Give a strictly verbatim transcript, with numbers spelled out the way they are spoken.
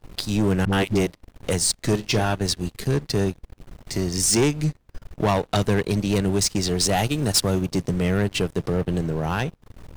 you and I did as good a job as we could to to zig while other Indiana whiskeys are zagging. That's why we did the marriage of the bourbon and the rye.